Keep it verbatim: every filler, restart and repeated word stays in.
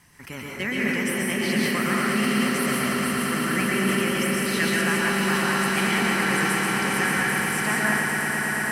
Okay, they're your destination for all these things. Show back.